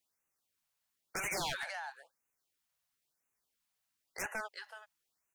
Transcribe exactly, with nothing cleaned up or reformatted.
Obrigada. Eu também. Eu também.